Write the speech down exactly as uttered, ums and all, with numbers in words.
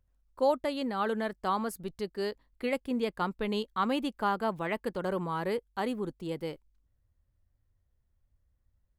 கோட்டையின் ஆளுநர் தாமஸ் பிட்டுக்கு கிழக்கிந்திய கம்பெனி அமைதிக்காக வழக்கு தொடருமாறு அறிவுறுத்தியது.